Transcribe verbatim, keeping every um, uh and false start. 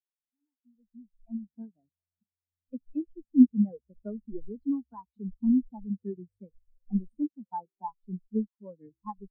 Reduced any further. It's interesting to note that both the original fraction twenty-seven thirty-six and the simplified fraction three quarters have the